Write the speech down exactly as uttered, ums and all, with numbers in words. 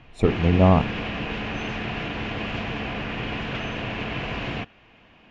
Certainly not.